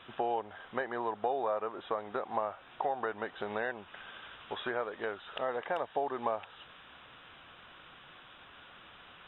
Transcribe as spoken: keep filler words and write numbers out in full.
and make me a little bowl out of it so I can dump my cornbread mix in there, and we'll see how that goes. Alright, I kind of folded my